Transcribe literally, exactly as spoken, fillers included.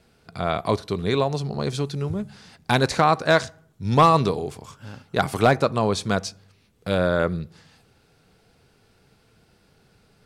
uh, autochtone Nederlanders, om het maar even zo te noemen. En het gaat er maanden over. Ja, ja vergelijk dat nou eens met... Um,